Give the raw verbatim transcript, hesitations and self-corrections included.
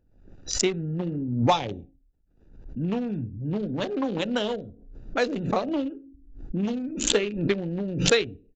Se não vai, não, não, não é não, é não. Mas a gente fala não, não sei, não tem um não sei.